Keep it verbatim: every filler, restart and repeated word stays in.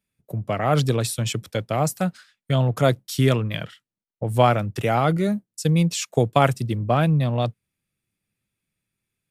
cumpărat de la ce s-a început asta, eu am lucrat chelner o vară întreagă, ți minte, și cu o parte din bani ne-am luat